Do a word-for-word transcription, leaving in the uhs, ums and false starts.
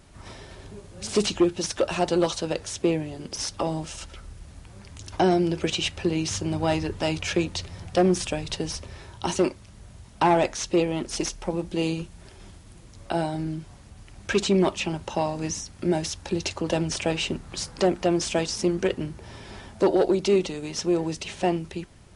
Citigroup has got, had a lot of experience of um, the British police and the way that they treat demonstrators. I think our experience is probably um, pretty much on a par with most political demonstration, de- demonstrators in Britain. But what we do do is we always defend people.